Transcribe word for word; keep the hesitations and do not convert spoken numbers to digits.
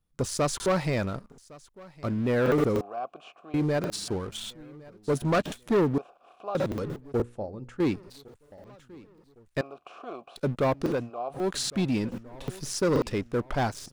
The Susquehanna, a narrow though rapid stream at its source, was much filled with floodwood or fallen trees, and the troops adopted a novel expedient to facilitate their passage.